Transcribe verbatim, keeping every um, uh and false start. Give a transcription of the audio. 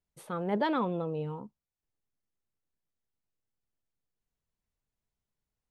insan neden anlamıyor?